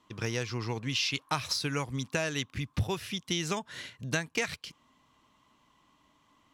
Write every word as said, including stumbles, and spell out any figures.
Débrayage aujourd'hui chez ArcelorMittal et puis profitez-en, Dunkerque